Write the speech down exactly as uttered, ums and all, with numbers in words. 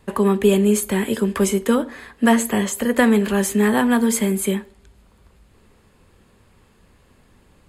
Com a pianista i compositor, va estar estretament relacionada amb la docència.